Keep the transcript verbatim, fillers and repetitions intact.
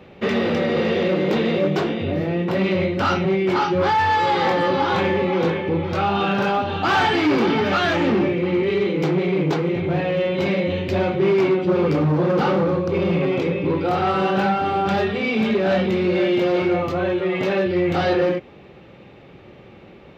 Ali Ali Ali Ali